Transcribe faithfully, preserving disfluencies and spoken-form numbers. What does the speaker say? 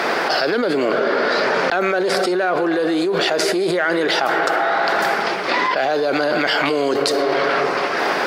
هذا مذموم. أما الاختلاف الذي يبحث فيه عن الحق فهذا محمود.